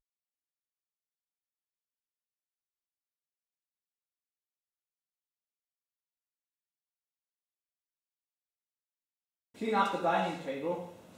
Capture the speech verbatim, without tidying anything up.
Clean up the dining table